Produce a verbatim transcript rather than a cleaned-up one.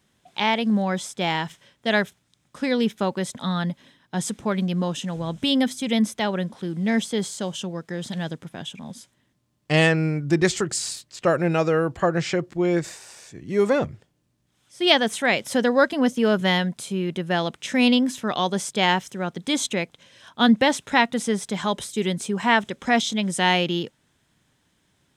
adding more staff that are clearly focused on uh, supporting the emotional well-being of students. That would include nurses, social workers, and other professionals. And the district's starting another partnership with U of M. So yeah, that's right. So they're working with U of M to develop trainings for all the staff throughout the district on best practices to help students who have depression, anxiety,